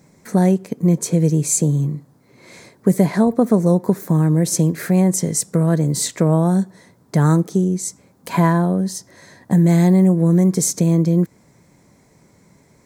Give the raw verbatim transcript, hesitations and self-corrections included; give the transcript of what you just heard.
like nativity scene. With the help of a local farmer, Saint Francis brought in straw, donkeys, cows, a man and a woman to stand in.